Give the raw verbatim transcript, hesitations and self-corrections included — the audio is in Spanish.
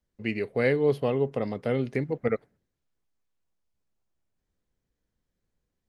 videojuegos o algo para matar el tiempo, pero